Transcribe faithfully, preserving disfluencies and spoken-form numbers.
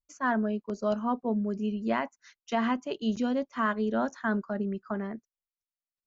سرمایه‌گذارها با مدیریت جهت ایجاد تغییرات همکاری می‌کنند.